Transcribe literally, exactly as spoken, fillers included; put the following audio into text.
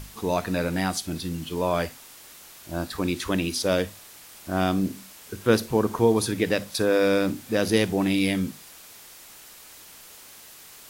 like in that announcement in July uh, twenty twenty. So um, the first port of call was to get that uh, those airborne E M